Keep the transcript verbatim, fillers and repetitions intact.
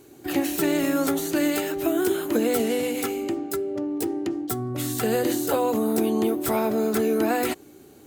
Can feel them slip away. You said it's over and you're probably right.